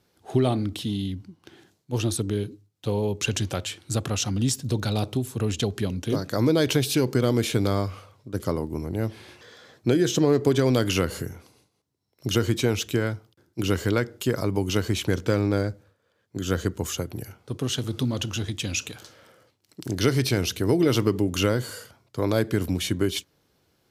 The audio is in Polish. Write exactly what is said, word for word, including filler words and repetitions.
hulanki. Można sobie to przeczytać. Zapraszam. List do Galatów, rozdział piąty. Tak, a my najczęściej opieramy się na dekalogu, no nie? No i jeszcze mamy podział na grzechy. Grzechy ciężkie, grzechy lekkie albo grzechy śmiertelne, grzechy powszednie. To proszę wytłumacz grzechy ciężkie. Grzechy ciężkie. W ogóle, żeby był grzech, to najpierw musi być